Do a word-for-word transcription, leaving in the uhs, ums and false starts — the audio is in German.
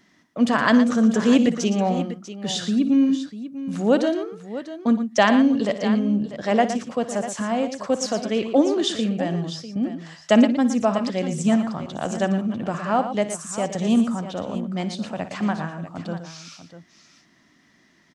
unter anderen Drehbedingungen geschrieben wurden und dann in relativ kurzer Zeit, kurz vor Dreh, umgeschrieben werden mussten, damit man sie überhaupt realisieren konnte. Also damit man überhaupt letztes Jahr drehen konnte und Menschen vor der Kamera haben konnte.